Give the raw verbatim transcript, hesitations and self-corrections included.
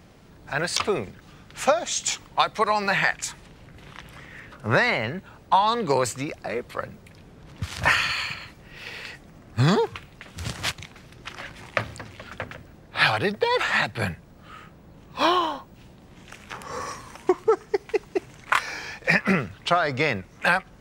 and a spoon. First, I put on the hat. Then, on goes the apron. Huh? How did that happen? Try again. Uh,